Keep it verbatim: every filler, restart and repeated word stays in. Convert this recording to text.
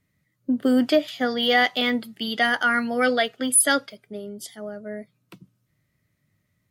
Boudihillia and Vida are more likely Celtic names, however.